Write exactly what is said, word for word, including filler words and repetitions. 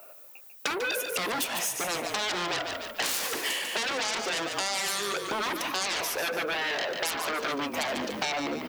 I was interested in um, when I was in um, my house over the, over the weekend. Um,